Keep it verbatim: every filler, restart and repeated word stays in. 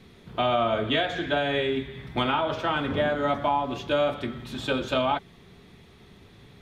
Uh, yesterday, when I was trying to gather up all the stuff to, to so so I